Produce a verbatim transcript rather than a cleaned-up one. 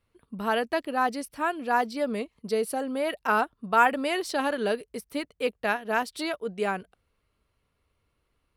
भारतक राजस्थान राज्यमे जैसलमेर आ बाड़मेर शहर लग स्थित एकटा राष्ट्रीय उद्यान।